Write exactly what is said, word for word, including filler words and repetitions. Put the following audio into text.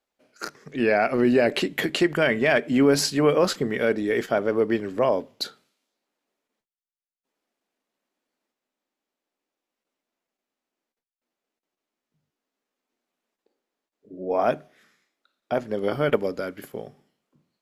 Yeah, I mean, yeah, keep keep keep going. Yeah, you was you were asking me earlier if I've ever been robbed. What? I've never heard about that before.